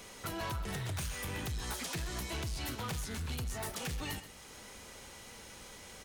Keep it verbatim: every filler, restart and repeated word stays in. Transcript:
Do the things she wants to be exactly with